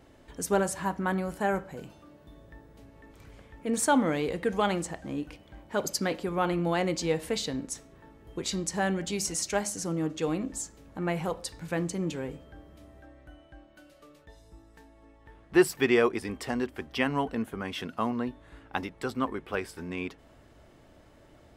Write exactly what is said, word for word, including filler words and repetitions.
as well as have manual therapy. In summary, a good running technique helps to make your running more energy efficient, which in turn reduces stresses on your joints and may help to prevent injury. This video is intended for general information only, and it does not replace the need